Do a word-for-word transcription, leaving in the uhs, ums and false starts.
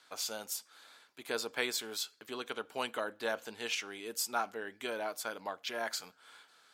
a sense, because the Pacers, if you look at their point guard depth and history, it's not very good outside of Mark Jackson.